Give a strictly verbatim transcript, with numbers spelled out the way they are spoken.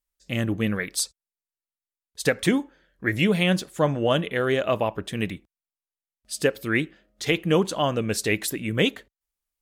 and win rates. Step two, review hands from one area of opportunity. Step three, take notes on the mistakes that you make.